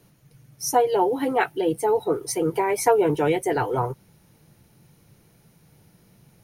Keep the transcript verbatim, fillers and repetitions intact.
細佬喺鴨脷洲鴻盛街收養左一隻流浪狗